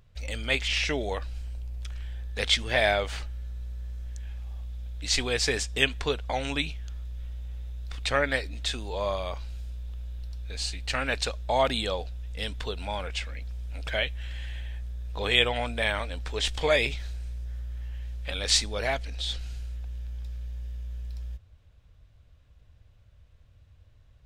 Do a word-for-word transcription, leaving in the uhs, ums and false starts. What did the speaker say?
and make sure that you have, you see where it says input only, turn that into uh let's see, turn that to audio input monitoring. Okay, go ahead on down and push play, and let's see what happens.